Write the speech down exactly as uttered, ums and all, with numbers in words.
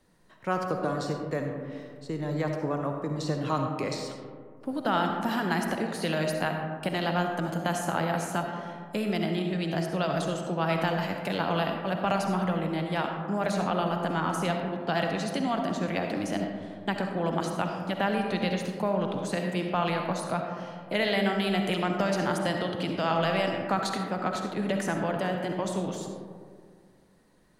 ratkotaan sitten siinä jatkuvan oppimisen hankkeessa. Puhutaan vähän näistä yksilöistä, kenellä välttämättä tässä ajassa ei mene niin hyvin, tai tulevaisuuskuva ei tällä hetkellä ole, ole paras mahdollinen, ja nuorisoalalla tämä asia puhuttaa erityisesti nuorten syrjäytymisen näkökulmasta. Ja tämä liittyy tietysti koulutukseen hyvin paljon, koska edelleen on niin, että ilman toisen asteen tutkintoa olevien kaksikymmentä–kaksikymmentäyhdeksänvuotiaiden osuus